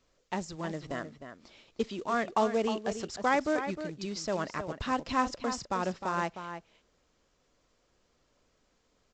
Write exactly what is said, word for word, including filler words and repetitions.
as one of them. If you aren't already a subscriber, you can do so on Apple Podcasts or Spotify.